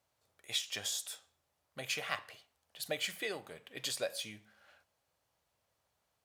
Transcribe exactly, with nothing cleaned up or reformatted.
it's just makes you happy. Just makes you feel good. It just lets you